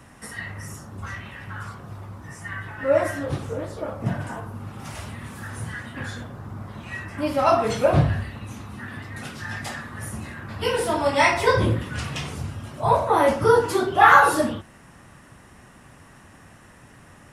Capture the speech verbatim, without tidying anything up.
Where's the where's your These are all good, bro. Give me some money, I killed you. Oh my god, two thousand!